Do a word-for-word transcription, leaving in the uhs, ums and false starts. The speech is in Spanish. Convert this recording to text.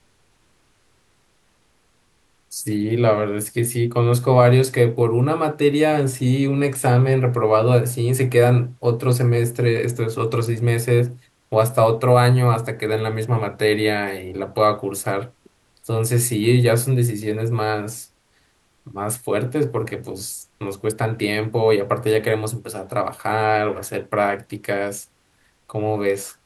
Sí, la verdad es que sí, conozco varios que por una materia en sí, un examen reprobado así, se quedan otro semestre, estos otros seis meses o hasta otro año hasta que den la misma materia y la pueda cursar. Entonces sí, ya son decisiones más, más fuertes porque pues nos cuestan tiempo y aparte ya queremos empezar a trabajar o hacer prácticas. ¿Cómo ves?